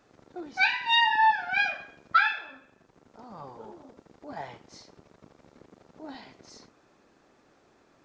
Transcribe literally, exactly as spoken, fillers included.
Who is it? Oh, what? What?